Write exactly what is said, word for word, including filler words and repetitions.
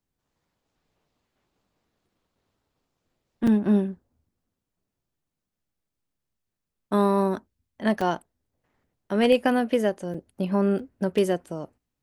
うんうん。あー、なんか、アメリカのピザと日本のピザと